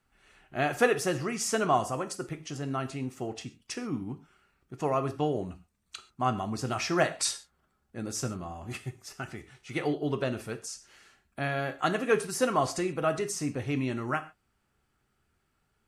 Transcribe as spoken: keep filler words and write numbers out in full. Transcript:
Uh, Philip says, Reece Cinemas. I went to the pictures in nineteen forty-two, before I was born. My mum was an usherette in the cinema. Exactly. She get all, all the benefits. Uh, I never go to the cinema, Steve, but I did see Bohemian Rhapsody.